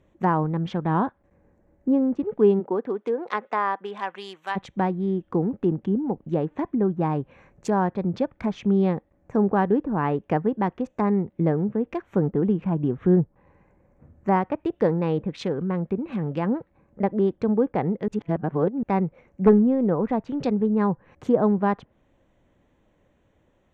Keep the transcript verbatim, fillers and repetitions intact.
vào năm sau đó. Nhưng chính quyền của Thủ tướng Atal Bihari Vajpayee cũng tìm kiếm một giải pháp lâu dài cho tranh chấp Kashmir thông qua đối thoại cả với Pakistan lẫn với các phần tử ly khai địa phương. Và cách tiếp cận này thực sự mang tính hàn gắn, đặc biệt trong bối cảnh ở Pakistan và Afghanistan gần như nổ ra chiến tranh với nhau khi ông Vajpayee